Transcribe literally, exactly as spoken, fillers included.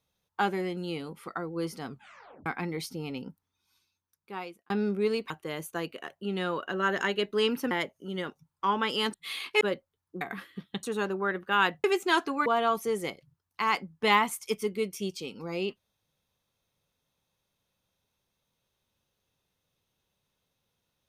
other than you for our wisdom, our understanding. Guys, I'm really about this. Like, uh, you know, a lot of, I get blamed some that, you know, all my answers, but answers are the word of God. If it's not the word, what else is it? At best, it's a good teaching, right?